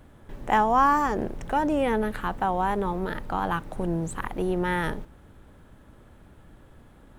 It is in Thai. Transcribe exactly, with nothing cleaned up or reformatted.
แปลว่าก็ดีแล้วนะคะแปลว่าน้องหมาก็รักคุณสาลี่มาก